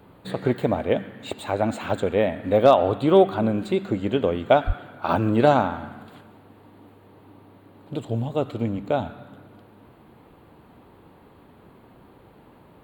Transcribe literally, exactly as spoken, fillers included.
그래서 그렇게 말해요. 십사 장 사 절에 내가 어디로 가는지 그 길을 너희가 아니라. 근데 도마가 들으니까